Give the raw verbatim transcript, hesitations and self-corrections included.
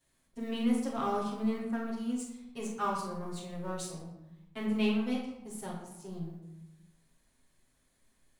The meanest of all human infirmities is also the most universal, and the name of it is self esteem.